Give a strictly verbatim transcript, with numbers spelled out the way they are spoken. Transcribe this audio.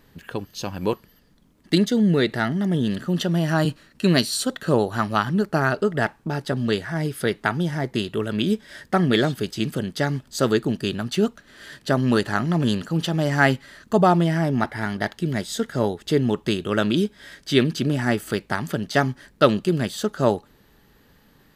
không trăm hai mươi mốt. Tính chung mười tháng năm hai nghìn không trăm hai mươi hai, kim ngạch xuất khẩu hàng hóa nước ta ước đạt ba trăm mười hai phẩy tám mươi hai tỷ đô la Mỹ, tăng mười lăm phẩy chín phần trăm so với cùng kỳ năm trước. Trong mười tháng năm hai nghìn không trăm hai mươi hai, có ba mươi hai mặt hàng đạt kim ngạch xuất khẩu trên một tỷ đô la Mỹ, chiếm chín mươi hai phẩy tám phần trăm tổng kim ngạch xuất khẩu.